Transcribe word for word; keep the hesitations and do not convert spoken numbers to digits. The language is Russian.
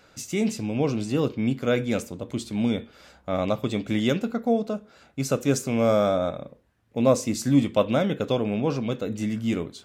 В Стенте мы можем сделать микроагентство. Допустим, мы а, находим клиента какого-то, и, соответственно, у нас есть люди под нами, которым мы можем это делегировать.